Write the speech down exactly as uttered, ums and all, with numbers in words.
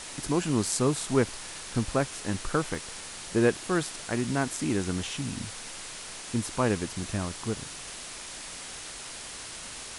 Its motion was so swift, complex, and perfect that at first I did not see it as a machine, in spite of its metallic glitter.